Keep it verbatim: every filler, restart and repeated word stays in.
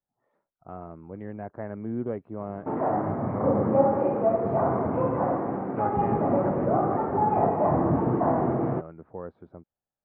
Um, when you're in that kind of mood, like you want to go in the forest or something.